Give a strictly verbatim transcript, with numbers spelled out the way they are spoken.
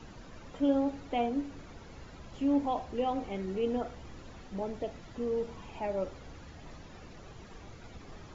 Claude Tang, Chew Hock Leong, and Leonard Montague Harrod.